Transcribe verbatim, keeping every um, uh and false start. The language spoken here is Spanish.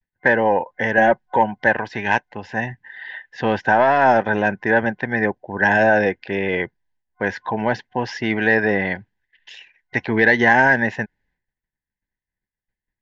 pero era con perros y gatos, ¿eh? So, estaba relativamente medio curada de que, pues, ¿cómo es posible de, de que hubiera ya en ese